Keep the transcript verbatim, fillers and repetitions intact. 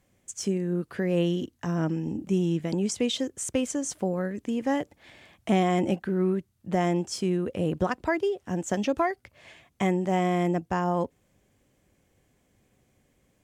to create um, the venue space- spaces for the event. And it grew then to a block party on Central Park. And then about